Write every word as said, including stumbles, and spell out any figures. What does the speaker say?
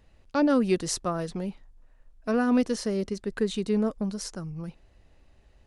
I know you despise me. Allow me to say it is because you do not understand me.